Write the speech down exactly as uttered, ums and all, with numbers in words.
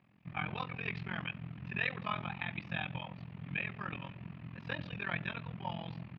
Alright, welcome to the experiment. Today we're talking about happy sad balls. You may have heard of them. Essentially they're identical balls